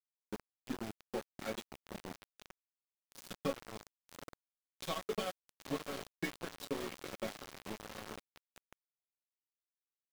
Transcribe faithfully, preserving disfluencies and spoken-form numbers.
Talk about what are the big stories about